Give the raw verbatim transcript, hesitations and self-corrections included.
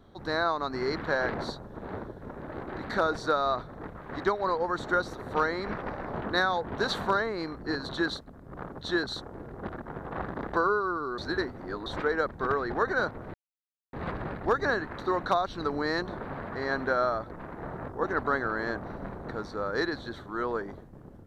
down on the apex because uh, you don't want to overstress the frame. Now this frame is just just burly, straight up burly. We're gonna we're gonna throw caution to the wind, and uh, we're gonna bring her in because uh, it is just really